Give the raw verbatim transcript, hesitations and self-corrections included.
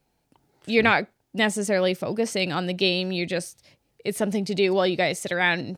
you're not necessarily focusing on the game. You're just, it's something to do while you guys sit around